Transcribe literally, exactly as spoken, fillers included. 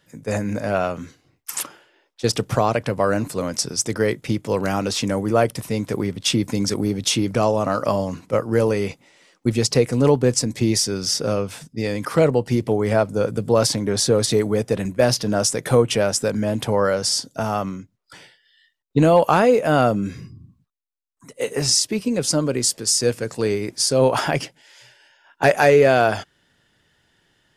than um, just a product of our influences, the great people around us. You know, we like to think that we've achieved things that we've achieved all on our own, but really we've just taken little bits and pieces of the incredible people we have the, the blessing to associate with, that invest in us, that coach us, that mentor us. Um, you know, I, um, speaking of somebody specifically, so I, I, I uh,